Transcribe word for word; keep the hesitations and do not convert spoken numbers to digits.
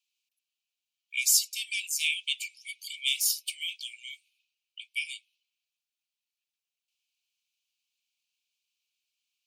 La cité Malesherbes est une voie privée située dans le de Paris.